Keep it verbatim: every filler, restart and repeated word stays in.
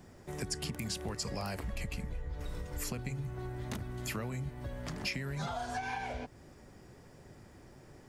that's keeping sports alive and kicking. Flipping, throwing, cheering.